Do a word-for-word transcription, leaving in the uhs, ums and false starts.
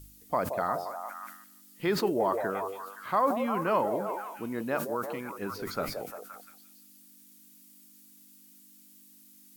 podcast. Hazel Walker, how do you know when your networking is successful?